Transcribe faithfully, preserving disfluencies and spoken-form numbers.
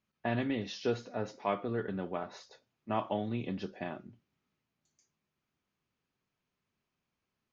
Anime is just as popular in the West, not only in Japan.